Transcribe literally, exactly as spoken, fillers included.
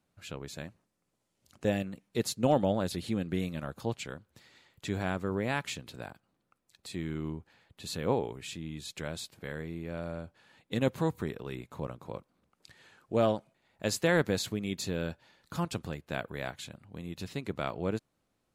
shall we say, then it's normal as a human being in our culture to have a reaction to that, to to say, oh, she's dressed very uh, inappropriately, quote unquote. Well, as therapists, we need to contemplate that reaction. We need to think about what is